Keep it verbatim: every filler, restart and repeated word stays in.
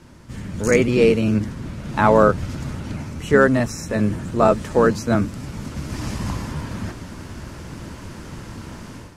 radiating our pureness and love towards them.